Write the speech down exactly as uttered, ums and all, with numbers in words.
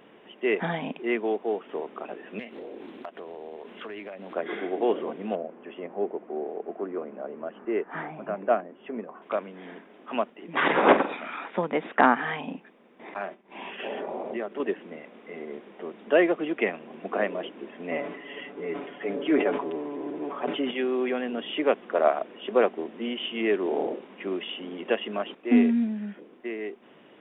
して、はい、英語放送からですね、あとそれ以外の外国語放送にも受信報告を送るようになりまして、はい、だんだん趣味の深みにはまっている。そうですか。はい。はい。で、あとですね、えー、っと大学受験を迎えましてですね、えー、っとせんきゅうひゃくはちじゅうよねんのしがつからしばらく ビーシーエル を休止いたしまして、うん、で